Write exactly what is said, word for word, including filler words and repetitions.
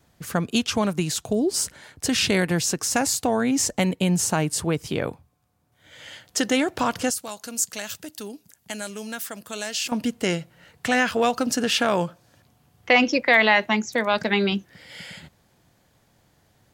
from each one of these schools to share their success stories and insights with you. Today, our podcast welcomes Claire Petou, an alumna from Collège Champité. Claire, welcome to the show. Thank you, Carla. Thanks for welcoming me.